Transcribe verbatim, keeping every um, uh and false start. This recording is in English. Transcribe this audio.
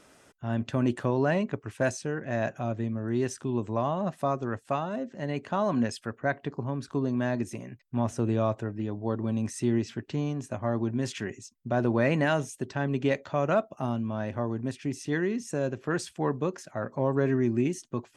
I'm Tony Kolank, a professor at Ave Maria School of Law, a father of five, and a columnist for Practical Homeschooling Magazine. I'm also the author of the award-winning series for teens, The Harwood Mysteries. By the way, now's the time to get caught up on my Harwood Mysteries series. Uh, the first four books are already released. Book